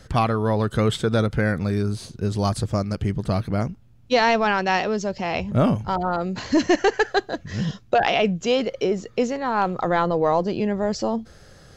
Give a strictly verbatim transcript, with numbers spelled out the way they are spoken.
Potter roller coaster that apparently is is lots of fun that people talk about. Yeah, I went on that. It was okay. Oh. Um, but I, I did. Is isn't um Around the World at Universal?